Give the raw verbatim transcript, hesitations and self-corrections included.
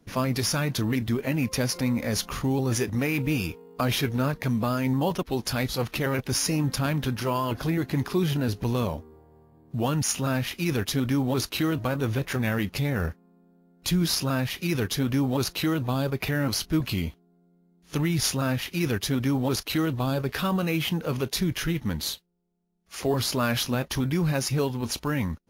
If I decide to redo any testing, as cruel as it may be, I should not combine multiple types of care at the same time to draw a clear conclusion as below. one slash either to-do was cured by the veterinary care. two slash either to-do was cured by the care of Spooky. three slash either to-do was cured by the combination of the two treatments. four slash let to-do has healed with Spring,